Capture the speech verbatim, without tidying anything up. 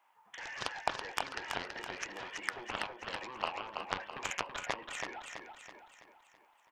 Der Giebelflügel befindet sich oberhalb der Ringbauern am achten Stock eine Tür.